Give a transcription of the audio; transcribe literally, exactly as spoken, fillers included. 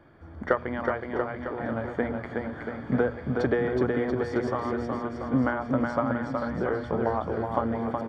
Dropping out, dropping out, and I think that today, today with the emphasis on math and science, there's a lot of funding.